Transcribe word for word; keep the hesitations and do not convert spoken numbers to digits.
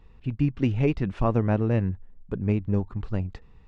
He deeply hated Father Madeleine, but made no complaint.